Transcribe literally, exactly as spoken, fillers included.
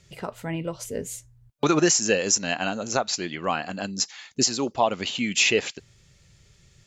make up for any losses. Well, this is it, isn't it? And that's absolutely right. And and this is all part of a huge shift